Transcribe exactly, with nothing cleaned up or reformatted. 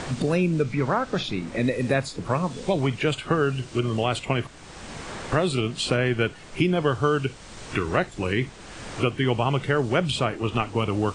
blame the bureaucracy, and, and that's the problem. Well, we just heard within the last twenty presidents say that he never heard directly that the Obamacare website was not going to work